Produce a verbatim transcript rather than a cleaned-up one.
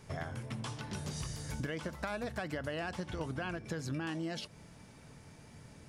دريت الطالقة جبيات أغدان التزمانيش